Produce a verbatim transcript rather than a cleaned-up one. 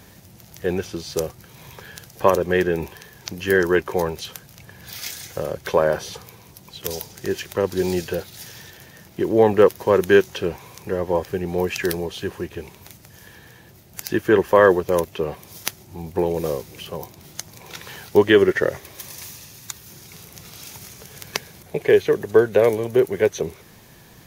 And this is a pot I made in Jerry Redcorn's uh, class. So it's probably going to need to get warmed up quite a bit to drive off any moisture, and we'll see if we can see if it'll fire without uh, blowing up. So we'll give it a try. Okay, starting to burn down a little bit. We got some